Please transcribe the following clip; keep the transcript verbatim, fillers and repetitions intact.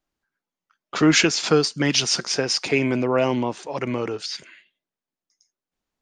Crucia's first major success came in the realm of automotives.